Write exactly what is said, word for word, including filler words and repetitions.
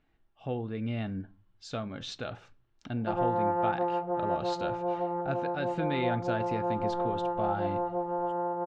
holding in so much stuff and holding back a lot of stuff. I th- for me, anxiety, I think, is caused by